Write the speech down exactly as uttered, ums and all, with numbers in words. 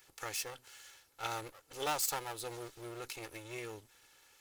pressure. Um, the last time I was on, we, we were looking at the yield.